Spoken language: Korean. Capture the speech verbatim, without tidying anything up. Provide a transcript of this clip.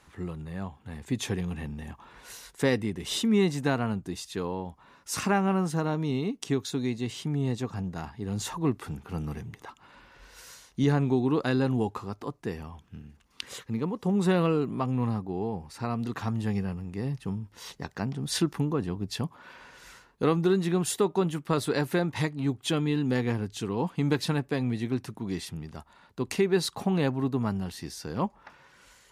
불렀네요. 네, 피처링을 했네요. Faded, 희미해지다라는 뜻이죠. 사랑하는 사람이 기억 속에 이제 희미해져 간다. 이런 서글픈 그런 노래입니다. 이 한 곡으로 앨런 워커가 떴대요. 음. 그러니까 뭐 동서양을 막론하고 사람들 감정이라는 게 좀 약간 좀 슬픈 거죠. 그렇죠? 여러분들은 지금 수도권 주파수 에프엠 백육 점 일 메가헤르츠로 임백천의 백뮤직을 듣고 계십니다. 또 케이비에스 콩 앱으로도 만날 수 있어요.